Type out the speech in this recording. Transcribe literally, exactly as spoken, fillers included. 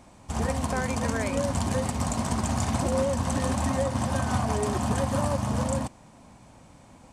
six thirty-three. four fifty-eight an hour. Take it off, Billy.